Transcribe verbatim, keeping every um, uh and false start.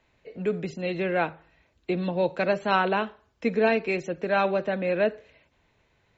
dubbisnee jirra. Dhimma hokkara saalaa Tigraay keessatti raawwatame irratti